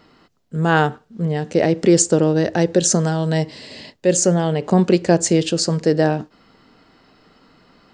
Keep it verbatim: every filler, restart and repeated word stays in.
má nejaké aj priestorové, aj personálne, personálne komplikácie, čo som teda